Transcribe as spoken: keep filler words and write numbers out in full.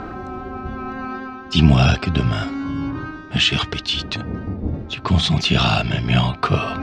Dis-moi que demain, ma chère petite, tu consentiras à m'aimer encore.